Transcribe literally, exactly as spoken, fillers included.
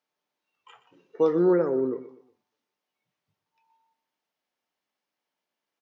Fórmula uno